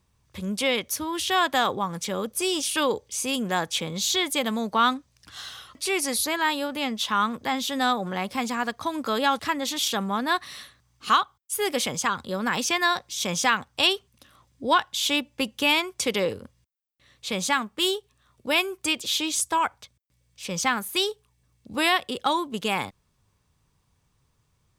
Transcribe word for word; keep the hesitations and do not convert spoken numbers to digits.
凭据出色的网球技术，吸引了全世界的目光。句子虽然有点长，但是呢，我们来看一下它的空格要看的是什么呢？好，四个选项有哪一些呢？选项 A What she began to do， 选项 B When did she start， 选项 C Where it all began。